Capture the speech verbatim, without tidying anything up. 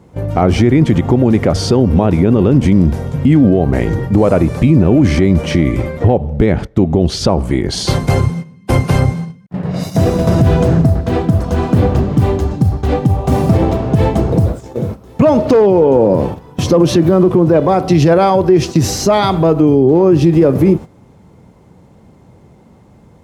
A gerente de comunicação Mariana Landim e o homem do Araripina Urgente, Roberto Gonçalves. Pronto! Estamos chegando com o debate geral deste sábado, hoje dia vinte.